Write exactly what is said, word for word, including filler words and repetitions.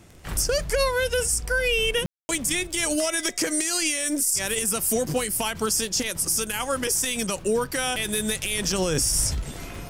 took over the screen. We did get one of the chameleons. And it is a four point five percent chance. So now we're missing the Orca and then the Angelus.